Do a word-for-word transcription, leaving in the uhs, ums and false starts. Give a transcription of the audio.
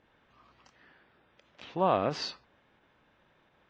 plus